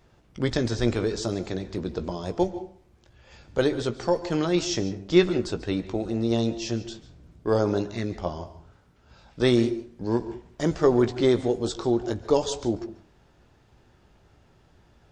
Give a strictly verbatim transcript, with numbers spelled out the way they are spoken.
We tend to think of it as something connected with the Bible, but it was a proclamation given to people in the ancient Roman Empire. The r- emperor would give what was called a gospel